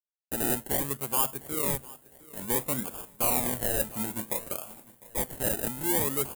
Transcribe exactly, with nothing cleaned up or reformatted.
and I'm playing the Provocateur, and welcome to Starhead Movie Podcast. Like I said, and we are looking